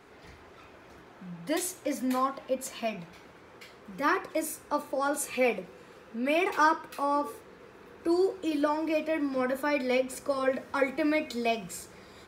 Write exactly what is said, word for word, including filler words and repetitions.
This is not its head. That is a false head made up of two elongated modified legs called ultimate legs.